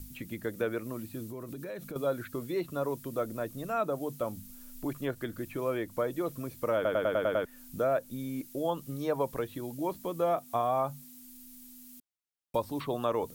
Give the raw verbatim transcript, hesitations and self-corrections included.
Когда вернулись из города Гай, сказали, что весь народ туда гнать не надо, вот там пусть несколько человек пойдет, мы справимся. Да, и он не вопросил Господа, а послушал народ.